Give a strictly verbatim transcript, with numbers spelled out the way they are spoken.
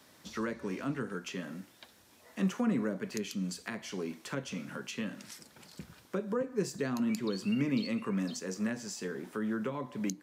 directly under her chin, and twenty repetitions actually touching her chin. But break this down into as many increments as necessary for your dog to be